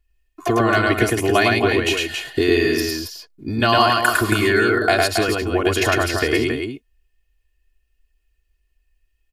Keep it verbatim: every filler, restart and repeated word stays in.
thrown out because the language is not clear as to like what it's trying to state.